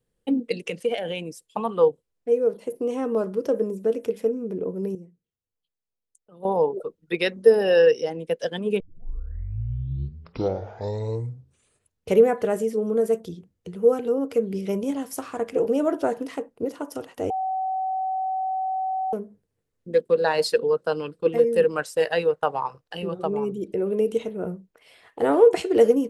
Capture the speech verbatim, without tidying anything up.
اللي كان فيها اغاني، سبحان الله. ايوه، بتحس انها مربوطه بالنسبه لك الفيلم بالاغنيه. اه بجد، يعني كانت اغاني طحان. كريم عبد العزيز ومنى زكي، اللي هو اللي هو كان بيغني لها في صحرا كده اغنيه برضه بتاعت مدحت مدحت صالح تقريبا. جميله، كل عاشق وطن والكل ايوه، طير مرساه، ايوه طبعا، ايوه الاغنيه طبعا. دي الاغنيه دي حلوه قوي. انا عموما بحب الاغاني